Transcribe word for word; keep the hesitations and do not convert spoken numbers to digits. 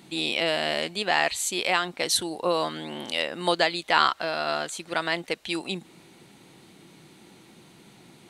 eh, diversi e anche su um, modalità eh, sicuramente più importanti